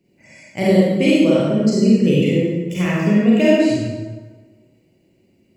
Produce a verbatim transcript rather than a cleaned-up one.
And a big welcome to new patron, Catherine McGoatee.